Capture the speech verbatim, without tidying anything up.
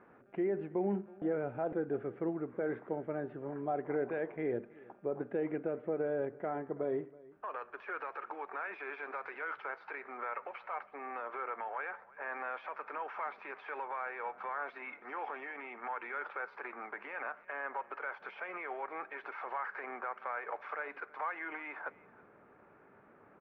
Keertsboen, je had de vervroegde persconferentie van Mark Rutte ook gehoord. Wat betekent dat voor de K N K B? Nou, dat betekent dat er goed nieuws is en dat de jeugdwedstrijden weer opstarten worden mooien. En uh, zat het er nou vast, het zullen wij op woensdag negen juni met de jeugdwedstrijden beginnen. En wat betreft de senioren is de verwachting dat wij op vrijdag twee juli